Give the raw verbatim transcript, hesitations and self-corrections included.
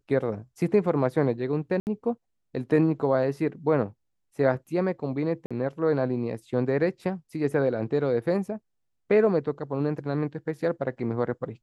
izquierda. Si esta información le llega a un técnico, el técnico va a decir, bueno, Sebastián me conviene tenerlo en la alineación derecha, si ya sea delantero o defensa, pero me toca poner un entrenamiento especial para que mejore por ahí.